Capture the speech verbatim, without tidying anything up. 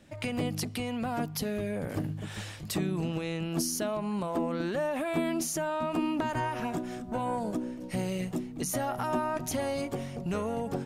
And it's again my turn to win some or learn some, but I won't hesitate, no